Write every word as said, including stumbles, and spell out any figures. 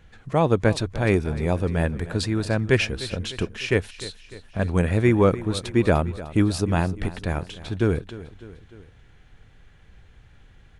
rather better pay than the other men because he was ambitious and took shifts, and when heavy work was to be done, he was the man picked out to do it.